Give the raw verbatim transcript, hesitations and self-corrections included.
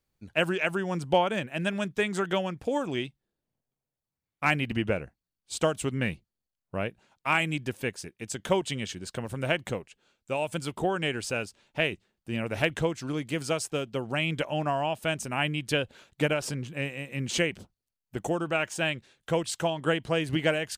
Every everyone's bought in. And then when things are going poorly, I need to be better. Starts with me, right? I need to fix it. It's a coaching issue. This is coming from the head coach. The offensive coordinator says, hey, you know, the head coach really gives us the the reign to own our offense, and I need to get us in in, in shape. The quarterback saying, coach is calling great plays. We got to execute.